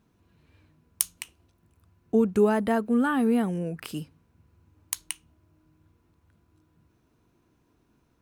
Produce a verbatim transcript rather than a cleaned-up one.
Odò adágún láàárín àwọn òkè.